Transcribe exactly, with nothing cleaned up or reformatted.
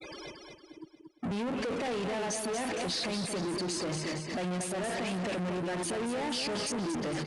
Bihurketa irabaziak eskaintzen dituzte, baina zarata intermediatzailea sortzen dute.